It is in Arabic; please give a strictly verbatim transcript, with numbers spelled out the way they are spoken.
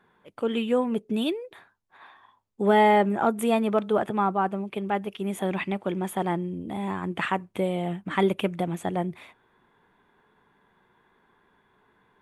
كل يوم اتنين. وبنقضي يعني برضو وقت مع بعض، ممكن بعد الكنيسة نروح ناكل مثلا آه، عند حد، آه، محل كبدة مثلا.